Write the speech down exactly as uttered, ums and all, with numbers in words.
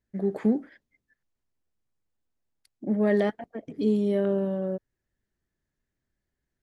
Goku. Voilà. Et, euh,